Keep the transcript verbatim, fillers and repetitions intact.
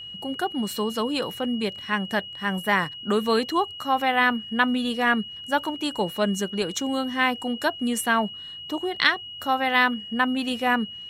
cung cấp một số dấu hiệu phân biệt hàng thật, hàng giả đối với thuốc Coveram năm mi-li-gam do Công ty Cổ phần Dược liệu Trung ương hai cung cấp như sau. Thuốc huyết áp Coveram năm mi-li-gam